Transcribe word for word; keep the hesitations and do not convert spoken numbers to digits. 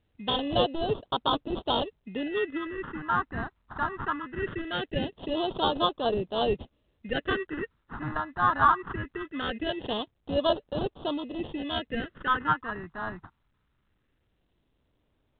बांग्लादेश आ पाकिस्तान दुनू भूमि सीमा के संग समुद्री सीमा के सेहो साझा करैत अछि, जखन कि श्रीलंका राम सेतुक माध्यम सँ केवल एक समुद्री सीमा के साझा करैत अछि।